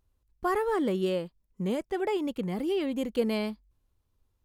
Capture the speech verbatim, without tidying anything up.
பரவால்லயே, நேத்த விட இன்னிக்கு நெறைய எழுதிருக்கேனே!